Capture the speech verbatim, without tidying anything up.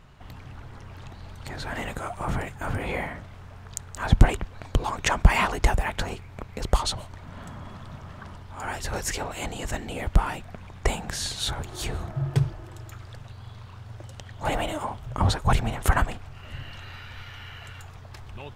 Guess I need to go over over here. That was a pretty long jump. I highly doubt that actually is possible. Alright, so let's kill any of the nearby things. So you. What do you mean? Oh, I was like, what do you mean in front of me?